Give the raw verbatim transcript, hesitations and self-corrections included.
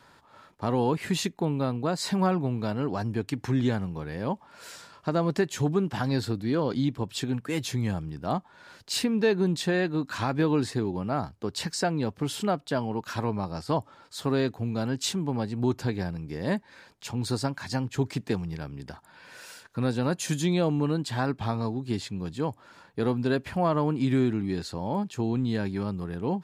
바로 휴식 공간과 생활 공간을 완벽히 분리하는 거래요. 하다못해 좁은 방에서도요, 이 법칙은 꽤 중요합니다. 침대 근처에 그 가벽을 세우거나 또 책상 옆을 수납장으로 가로막아서 서로의 공간을 침범하지 못하게 하는 게 정서상 가장 좋기 때문이랍니다. 그나저나 주중의 업무는 잘 방하고 계신 거죠? 여러분들의 평화로운 일요일을 위해서 좋은 이야기와 노래로